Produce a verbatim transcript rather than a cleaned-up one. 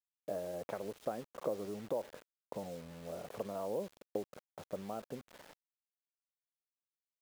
uh, Carlos Sainz por causa de um toque com uh, Fernando Alonso, outro Aston Martin.